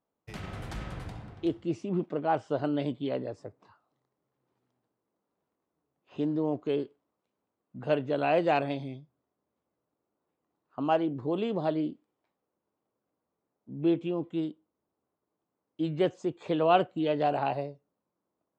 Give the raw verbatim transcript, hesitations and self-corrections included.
ये किसी भी प्रकार सहन नहीं किया जा सकता। हिंदुओं के घर जलाए जा रहे हैं, हमारी भोली भाली बेटियों की इज्जत से खिलवाड़ किया जा रहा है।